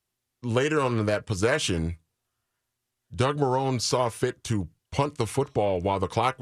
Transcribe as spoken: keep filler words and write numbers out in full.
later on in that possession, Doug Marrone saw fit to punt the football while the clock